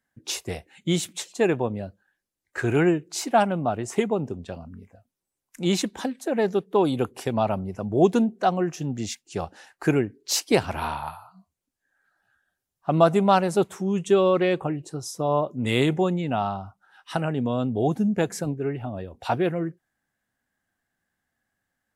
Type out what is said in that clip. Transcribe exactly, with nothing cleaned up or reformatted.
치되 이십칠 절에 보면 그를 치라는 말이 세 번 등장합니다. 이십팔 절에도 또 이렇게 말합니다. 모든 땅을 준비시켜 그를 치게 하라. 한마디 말해서 두 절에 걸쳐서 네 번이나 하나님은 모든 백성들을 향하여 바벨론을